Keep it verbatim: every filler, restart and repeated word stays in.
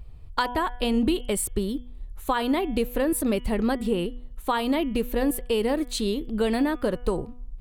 आता एन बी S P finite difference मेथडमध्ये finite difference एररची गणना करतो.